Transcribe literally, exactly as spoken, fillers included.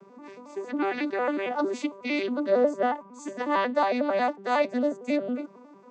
Sizin örnek görmeye alışık değilim bu gözler. Siz de her daim ayaktaydınız, değil mi?